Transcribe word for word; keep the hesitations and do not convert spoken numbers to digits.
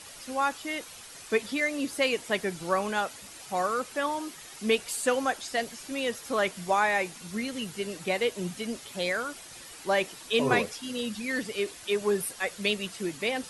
to watch it, but hearing you say it's like a grown-up horror film makes so much sense to me as to like why I really didn't get it and didn't care. Like in totally. my teenage years, it it was maybe too advanced